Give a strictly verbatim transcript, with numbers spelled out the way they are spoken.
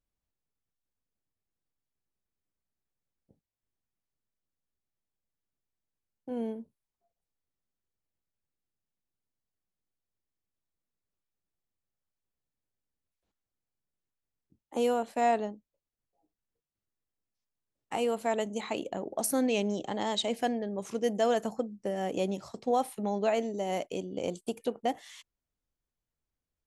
امم. ايوه فعلا. ايوه فعلا دي حقيقة. واصلا يعني انا شايفة ان المفروض الدولة تاخد آه، يعني خطوة في موضوع ال- ال- التيك توك ده.